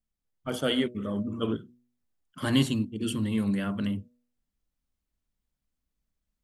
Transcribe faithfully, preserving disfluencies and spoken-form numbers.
अच्छा ये बताओ, मतलब हनी सिंह के तो सुने ही होंगे आपने।